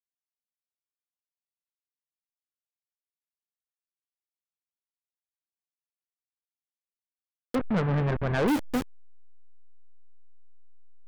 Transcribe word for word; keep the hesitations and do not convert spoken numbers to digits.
Nos vemos en el Buenavista.